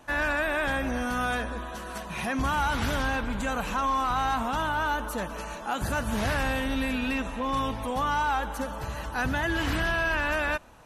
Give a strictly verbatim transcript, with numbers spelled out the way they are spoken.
حماها بجرحواته أخذها للي خطواته أملها